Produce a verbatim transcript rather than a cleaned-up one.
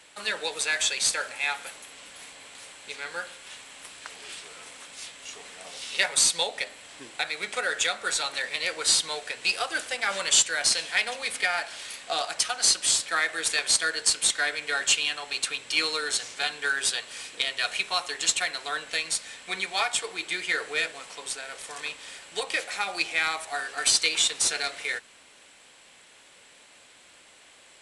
on there, what was actually starting to happen? You remember? Yeah, it was smoking. I mean, we put our jumpers on there and it was smoking. The other thing I want to stress, and I know we've got uh, a ton of subscribers that have started subscribing to our channel between dealers and vendors and, and uh, people out there just trying to learn things. When you watch what we do here at W I T, want to close that up for me? Look at how we have our, our station set up here.